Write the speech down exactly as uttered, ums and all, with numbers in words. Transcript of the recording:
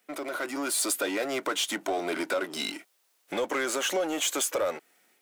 находилась в состоянии почти полной летаргии. Но произошло нечто странное.